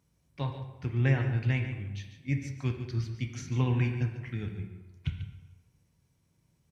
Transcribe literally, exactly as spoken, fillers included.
Thought to learn a language, it's good to speak slowly and clearly.